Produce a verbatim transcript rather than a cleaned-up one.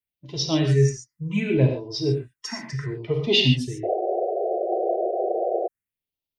emphasises new levels of tactical proficiency.